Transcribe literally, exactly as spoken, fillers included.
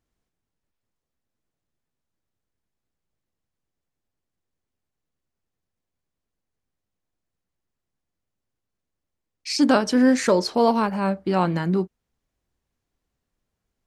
是的，就是手搓的话，它比较难度